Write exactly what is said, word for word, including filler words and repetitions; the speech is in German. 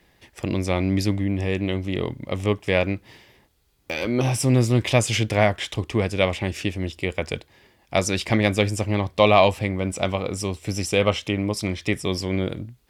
von unseren misogynen Helden irgendwie erwürgt werden. Ähm, so, eine, so eine klassische Dreiaktstruktur hätte da wahrscheinlich viel für mich gerettet. Also ich kann mich an solchen Sachen ja noch doller aufhängen, wenn es einfach so für sich selber stehen muss und dann steht so, so eine